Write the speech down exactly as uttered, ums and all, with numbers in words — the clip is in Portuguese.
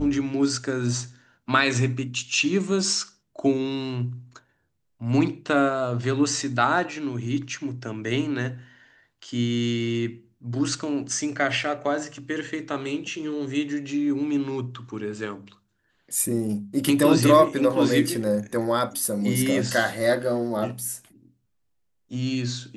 de músicas mais repetitivas, com muita velocidade no ritmo também, né? Que buscam se encaixar quase que perfeitamente em um vídeo de um minuto, por exemplo. Sim. E que tem um Inclusive, drop normalmente, inclusive, né? Tem um ápice a música, ela isso, carrega um ápice. isso.